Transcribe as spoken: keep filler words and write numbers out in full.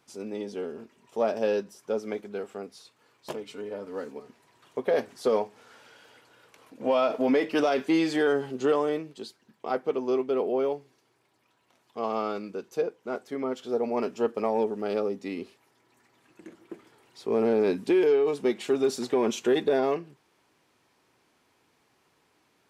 and these are flatheads. Doesn't make a difference. Just make sure you have the right one. Okay, so what will make your life easier drilling, just I put a little bit of oil on the tip, not too much because I don't want it dripping all over my L E D. So what I'm going to do is make sure this is going straight down.